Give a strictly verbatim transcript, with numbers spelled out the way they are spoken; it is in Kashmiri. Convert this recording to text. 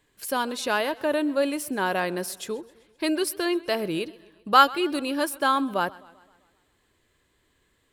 افسانہٕ شایع کرن وٲلِس ناراینس چھُ ہندوستٲنی تحریر باقی دنیاہَس تام وات۔